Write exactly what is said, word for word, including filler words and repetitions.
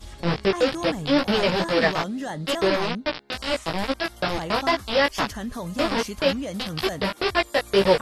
爱多美花女王软胶囊，槐花是传统药食同源成分。